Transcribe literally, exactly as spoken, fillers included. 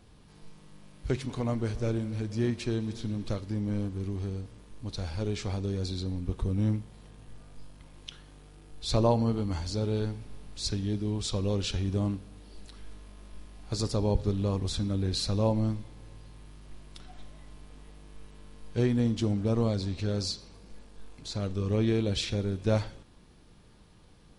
فکر میکنم بهترین هدیه‌ای که میتونیم تقدیم به روح مطهر شهدای عزیزمون بکنیم سلام به محضر سید و سالار شهیدان حضرت ابا عبدالله الحسین علیه السلام. عین این جمله رو از یکی از سردارای لشکر ده